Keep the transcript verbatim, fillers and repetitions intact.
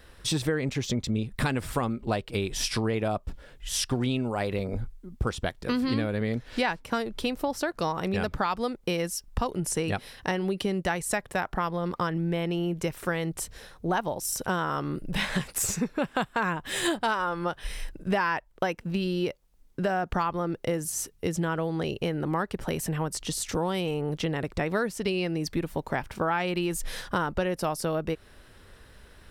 It's just very interesting to me, kind of from like a straight up screenwriting perspective. Mm-hmm. You know what I mean? Yeah, came full circle. I mean, yeah. the problem is potency, yep. and we can dissect that problem on many different levels. Um, that's um, that like the the problem is is not only in the marketplace and how it's destroying genetic diversity and these beautiful craft varieties, uh, but it's also a big